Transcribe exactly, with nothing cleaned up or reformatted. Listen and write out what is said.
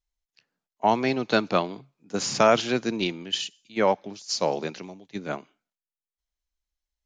Homem no tampão da sarja de Nimes e óculos de sol entre uma multidão.